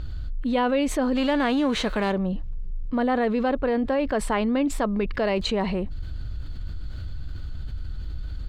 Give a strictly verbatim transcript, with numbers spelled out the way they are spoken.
यावेळी सहलीला नाही येऊ शकणार मी. मला रविवारपर्यंत एक असाइनमेंट सबमिट करायची आहे.